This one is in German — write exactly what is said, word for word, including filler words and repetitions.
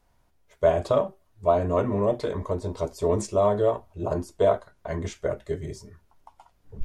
Später war er neun Monate im Konzentrationslager Landsberg eingesperrt gewesen.